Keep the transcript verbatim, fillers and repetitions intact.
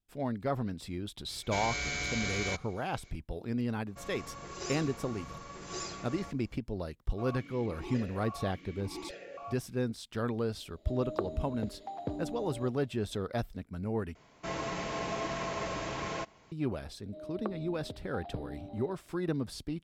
foreign governments use to stalk, intimidate, or harass people in the United States, and it's illegal. Now, these can be people like political or human rights activists, dissidents, journalists, or political opponents, as well as religious or ethnic minority. The U S, including a U S territory, your freedom of speech